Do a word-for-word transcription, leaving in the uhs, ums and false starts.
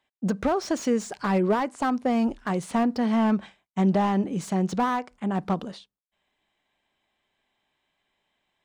The process is I write something, I send to him, and then he sends back and I publish.